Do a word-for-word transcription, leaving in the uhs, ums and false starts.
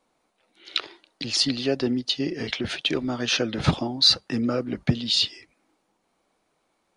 Il s'y lia d'amitié avec le futur maréchal de France, Aimable Pélicier.